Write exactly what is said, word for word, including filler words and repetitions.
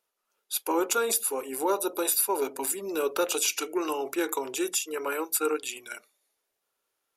Społeczeństwo i władze państwowe powinny otaczać szczególną opieką dzieci nie mające rodziny